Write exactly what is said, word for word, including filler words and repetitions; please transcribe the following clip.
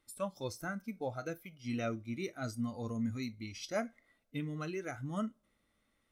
دوستان خواستند که با هدف جلوگیری از ناآرامی‌های بیشتر امام علی رحمان